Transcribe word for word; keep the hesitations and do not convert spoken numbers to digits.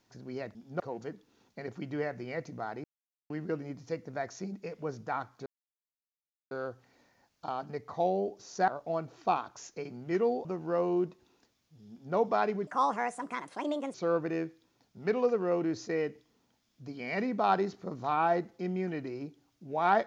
because we had no COVID. And if we do have the antibody, we really need to take the vaccine. It was Doctor Uh, Nicole Sauer on Fox, a middle of the road, nobody would call her some kind of flaming conservative, middle of the road, who said the antibodies provide immunity. Why